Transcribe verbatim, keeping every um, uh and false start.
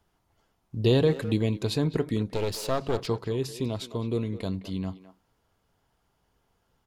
Derek diventa sempre più interessato a ciò che essi nascondono in cantina.